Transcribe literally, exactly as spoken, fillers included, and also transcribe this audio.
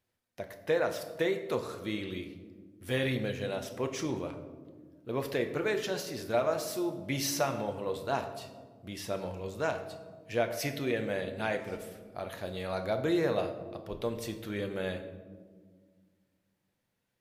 tak teraz v tejto chvíli veríme, že nás počúva. Lebo v tej prvej časti Zdravasu by sa mohlo zdať, by sa mohlo zdať, že ak citujeme najprv archaniela Gabriela a potom citujeme